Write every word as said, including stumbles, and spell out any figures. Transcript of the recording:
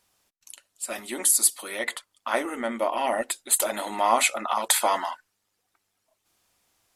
Sein jüngstes Projekt "I Remember Art" ist eine Hommage an Art Farmer.